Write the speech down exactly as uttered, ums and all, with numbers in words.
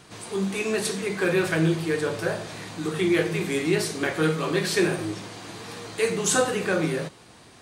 उन तीन में से भी एक करियर फाइनल किया जाता है looking at the various macro economic scenario. एक दूसरा तरीका भी है